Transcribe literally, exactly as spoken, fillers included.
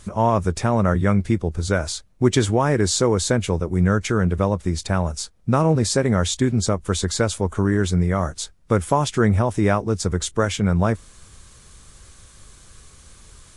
awe of the talent our young people possess, which is why it is so essential that we nurture and develop these talents, not only setting our students up for successful careers in the arts, but fostering healthy outlets of expression and life.